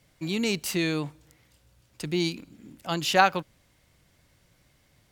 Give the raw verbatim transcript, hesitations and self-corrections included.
You need to, to be unshackled.